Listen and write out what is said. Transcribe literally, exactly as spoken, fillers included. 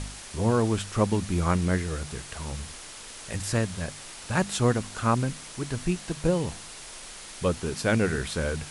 Laura was troubled beyond measure at their tone, and said that that sort of comment would defeat the bill. But the senator said,